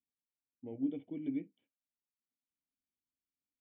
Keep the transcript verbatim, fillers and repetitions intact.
موجودة في كل بيت؟